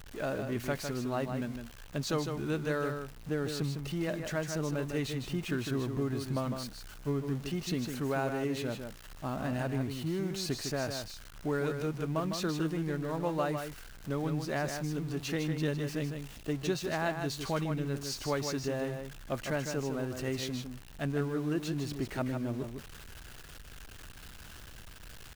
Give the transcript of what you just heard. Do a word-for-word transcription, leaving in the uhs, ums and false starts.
uh, the effects of enlightenment. And so th there, there are some transcendental meditation teachers who are Buddhist monks who have been teaching throughout Asia uh, and having huge success, where the, the monks are living their normal life. No one's asking them to change anything. They just add this twenty minutes twice a day of transcendental meditation, and their religion is becoming a